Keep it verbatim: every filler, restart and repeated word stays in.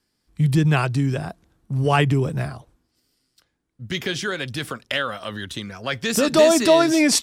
You did not do that. Why do it now? Because you're in a different era of your team now. Like this, the, the, this only, is, the only thing is